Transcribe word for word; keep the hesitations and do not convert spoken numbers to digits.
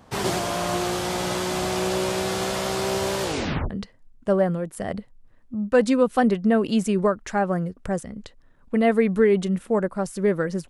The landlord said, "But you have funded no easy work traveling at present, when every bridge and ford across the rivers is